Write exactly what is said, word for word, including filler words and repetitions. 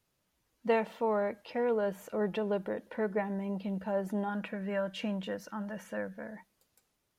Therefore, careless or deliberate programming can cause non-trivial changes on the server.